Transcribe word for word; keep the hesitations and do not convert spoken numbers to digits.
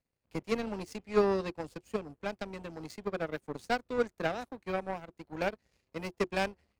que tiene el municipio de Concepción, un plan también del municipio para reforzar todo el trabajo que vamos a articular en este plan